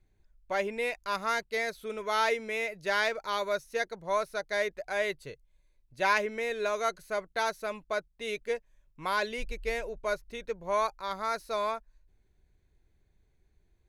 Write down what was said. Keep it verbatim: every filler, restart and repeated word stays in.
पहिने अहाँकेँ सुनवाइमे जायब आवश्यक भऽ सकैत अछि, जाहिमे लगक सबटा सम्पत्तिक मालिककेँ उपस्थित भऽ अहाँसँ सम्पर्क करबाक आवश्यकता होयत।